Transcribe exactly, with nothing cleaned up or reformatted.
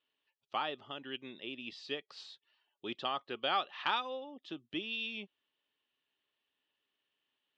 five hundred eighty-six, we talked about how to be